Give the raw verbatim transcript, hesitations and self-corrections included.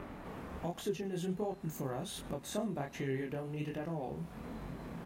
Oxygen is important for us, but some bacteria don't need it at all.